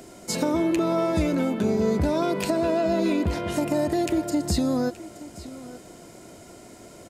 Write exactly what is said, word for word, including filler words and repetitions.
Tomboy in a big arcade, I got addicted to it.